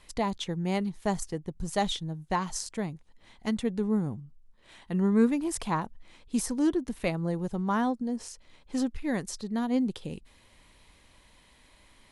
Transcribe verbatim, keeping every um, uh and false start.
stature manifested the possession of vast strength, entered the room, and removing his cap, he saluted the family with a mildness his appearance did not indicate.